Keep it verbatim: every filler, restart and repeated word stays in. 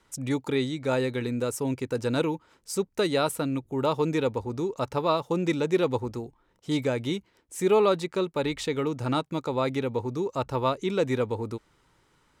Ducreyi ಗಾಯಗಳಿಂದ ಸೋಂಕಿತ ಜನರು ಸುಪ್ತ ಯಾಸ಼ನ್ನು ಕೂಡ ಹೊಂದಿರಬಹುದು ಅಥವಾ ಹೊಂದಿಲ್ಲದಿರಬಹುದು, ಹೀಗಾಗಿ ಸಿರೊಲಾಜಿಕಲ್ ಪರೀಕ್ಷೆಗಳು ಧನಾತ್ಮಕವಾಗಿರಬಹುದು ಅಥವಾ ಇಲ್ಲದಿರಬಹುದು.